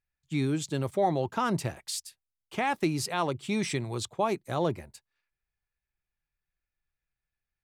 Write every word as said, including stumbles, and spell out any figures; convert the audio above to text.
used in a formal context. Kathy's allocution was quite elegant.